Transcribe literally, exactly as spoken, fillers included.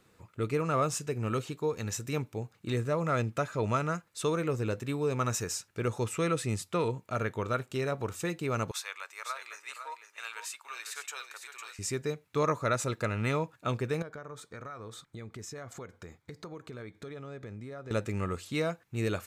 lo que era un avance tecnológico en ese tiempo y les daba una ventaja humana sobre los de la tribu de Manasés. Pero Josué los instó a recordar que era por fe que iban a poseer la tierra y les dijo en el versículo dieciocho del capítulo diecisiete: tú arrojarás al cananeo aunque tenga carros errados y aunque sea fuerte. Esto porque la victoria no dependía de la tecnología ni de la